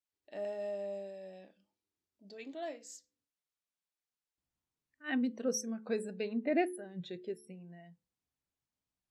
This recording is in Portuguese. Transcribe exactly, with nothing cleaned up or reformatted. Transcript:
é, do inglês. Ah, me trouxe uma coisa bem interessante aqui, assim, né?